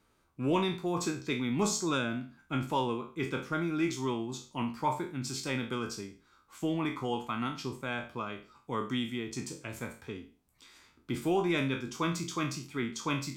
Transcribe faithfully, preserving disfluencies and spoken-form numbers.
One important thing we must learn and follow is the Premier League's rules on profit and sustainability, formerly called Financial Fair Play or abbreviated to F F P. Before the end of the twenty twenty-three twenty